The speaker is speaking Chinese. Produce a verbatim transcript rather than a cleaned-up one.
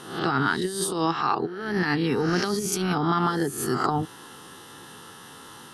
短嘛，就是说好，无论男女，我们都是经由妈妈的子宫